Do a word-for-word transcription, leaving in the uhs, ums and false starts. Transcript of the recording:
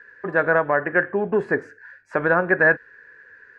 जाकर आप article to to six संविधान के तहत